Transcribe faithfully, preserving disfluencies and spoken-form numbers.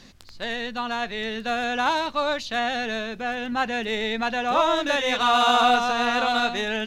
C'est dans la ville de La Rochelle, belle Madeleine, Madelon de l'Ira. C'est dans la ville